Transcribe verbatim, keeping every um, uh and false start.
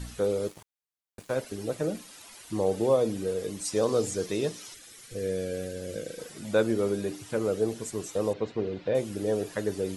في كفاءة المكنة موضوع الصيانة الذاتية. ده بيبقى بالاتفاق ما بين قسم الصيانة وقسم الإنتاج، بنعمل حاجة زي